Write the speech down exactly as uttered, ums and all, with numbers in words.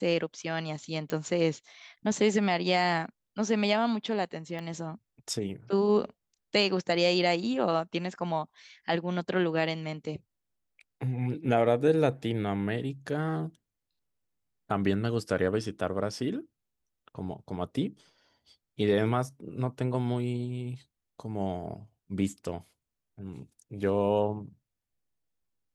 ser opción y así. Entonces, no sé, se me haría, no sé, me llama mucho la atención eso. Sí. ¿Tú te gustaría ir ahí o tienes como algún otro lugar en mente? Mm, La verdad de Latinoamérica, también me gustaría visitar Brasil, como, como a ti. Y además no tengo muy como visto. Mm, Yo